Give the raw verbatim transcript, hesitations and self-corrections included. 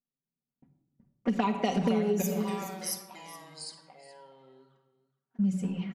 The fact that those are, let me see.